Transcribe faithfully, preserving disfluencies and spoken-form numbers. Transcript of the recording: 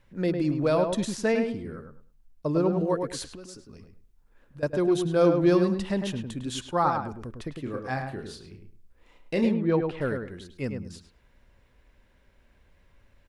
may be well to say here, a little more explicitly, that there was no real intention to describe with particular accuracy any real characters in this